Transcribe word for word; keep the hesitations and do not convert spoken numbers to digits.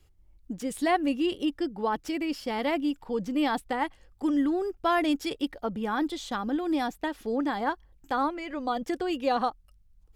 जिसलै मिगी इक गोआचे दे शैह्रै गी खोजने आस्तै कुन लून प्हाड़ें च इक अभियान च शामल होने आस्तै फोन आया तां में रोमांचत होई गेआ हा।